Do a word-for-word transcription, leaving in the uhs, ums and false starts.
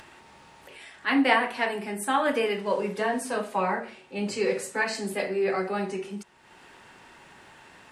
I'm back, having consolidated what we've done so far into expressions that we are going to continue.